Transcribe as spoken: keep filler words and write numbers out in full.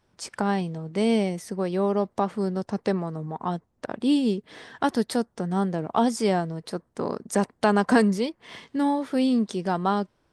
近いので、すごいヨーロッパ風の建物もあったり、あとちょっとなんだろう、アジアのちょっと雑多な感じの雰囲気がマ